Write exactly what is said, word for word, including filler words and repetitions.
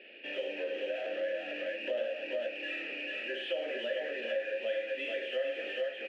But, but there's so many layers, like, like construction.